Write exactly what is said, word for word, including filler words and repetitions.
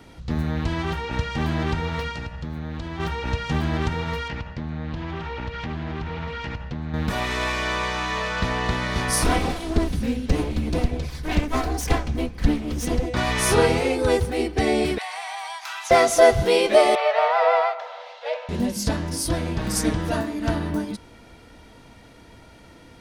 Swing with me, baby, rhythm's got me crazy. Swing with me, baby, dance with me, baby. Baby, let's start swing, slip right away.